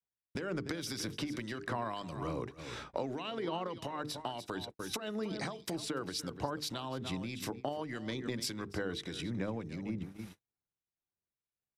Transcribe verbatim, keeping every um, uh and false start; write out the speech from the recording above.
They're in the business of keeping your car on the road. O'Reilly Auto Parts offers friendly, helpful service and the parts knowledge you need for all your maintenance and repairs, because you know when you need